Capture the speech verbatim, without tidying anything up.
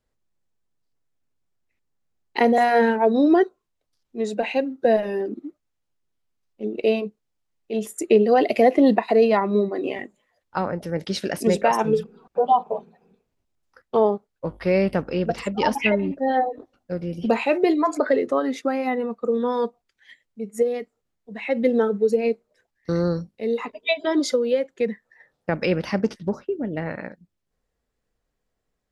انا عموما مش بحب آه، الايه الس- اللي هو الاكلات البحريه عموما يعني. اه، انت مالكيش في مش الاسماك بقى مش اصلا. بحبها خالص. اه. اوكي، طب ايه بس بتحبي بقى اصلا؟ بحب قولي لي. بحب المطبخ الايطالي شويه، يعني مكرونات، بيتزات، وبحب المخبوزات، امم الحاجات اللي فيها نشويات كده. طب ايه بتحبي تطبخي ولا؟